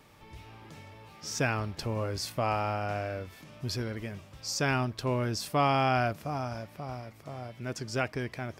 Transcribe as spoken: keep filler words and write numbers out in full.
Sound Toys five. Let me say that again. Sound Toys five, five, five, five. And that's exactly the kind of thing